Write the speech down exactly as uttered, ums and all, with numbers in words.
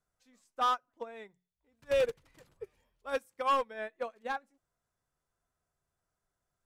She stopped playing. He did. Let's go, man. Yo, if you haven't seen